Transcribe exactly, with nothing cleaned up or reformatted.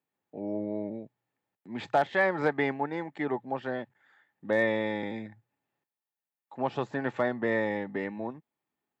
הוא משתעשע עם זה באימונים, כאילו, כמו ש... ב... כמו שעושים לפעמים ב... באימון.